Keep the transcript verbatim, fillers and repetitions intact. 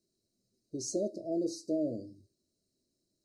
He sat on a stone.